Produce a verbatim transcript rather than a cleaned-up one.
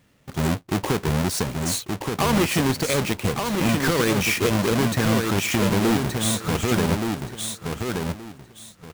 Equipping the saints. Our mission is to educate, encourage, and entertain Christian believers, the hurting believers, the hurting